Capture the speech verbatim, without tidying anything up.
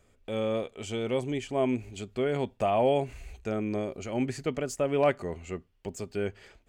uh, že rozmýšľam, že to jeho Tao, ten, že on by si to predstavil ako, že v podstate